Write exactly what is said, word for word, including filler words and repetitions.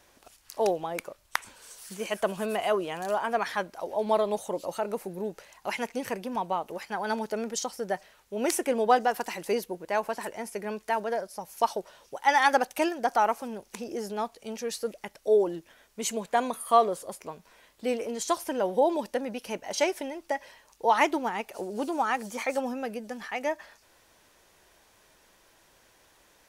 اوه ماي جاد، دي حته مهمه قوي. يعني لو انا مع حد او اول مره نخرج او خارجه في جروب او احنا اتنين خارجين مع بعض واحنا وانا مهتمه بالشخص ده ومسك الموبايل بقى فتح الفيسبوك بتاعه وفتح الانستجرام بتاعه وبدا يتصفحه وانا قاعده بتكلم، ده تعرفوا انه he is not interested at all، مش مهتم خالص اصلا. ليه؟ لان الشخص لو هو مهتم بيك هيبقى شايف ان انت قعاده معاك او وجوده معاك دي حاجه مهمه جدا، حاجه